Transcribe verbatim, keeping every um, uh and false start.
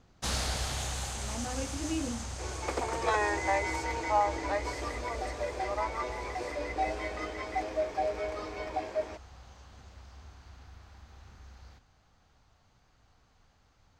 I'm on my way to the meeting. 정말 날씨가 날씨는 지금 열한